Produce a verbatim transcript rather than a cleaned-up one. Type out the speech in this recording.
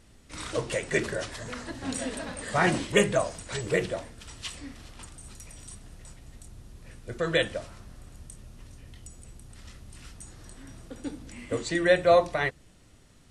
Okay, good girl. Find red dog. Find red dog. Look for red dog. Don't see red dog, find